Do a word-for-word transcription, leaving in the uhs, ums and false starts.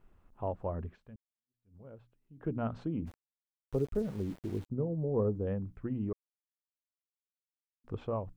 How far it extended east and west he could not see, but apparently it was no more than three or the south.